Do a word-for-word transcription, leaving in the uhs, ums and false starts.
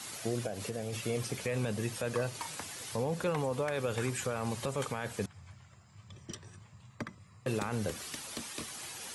نقول بعد كده ماشي يمسك ريال مدريد فجأة، فممكن الموضوع يبقى غريب شوية. انا متفق معاك في اللي عندك.